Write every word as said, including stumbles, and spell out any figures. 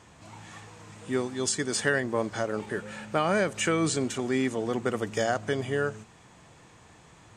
you'll, you'll see this herringbone pattern appear. Now I have chosen to leave a little bit of a gap in here